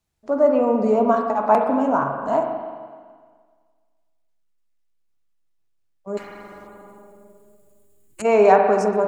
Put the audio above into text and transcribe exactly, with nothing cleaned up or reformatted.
Poderia um dia marcar para ir comer lá, né? Ei, ah, pois eu vou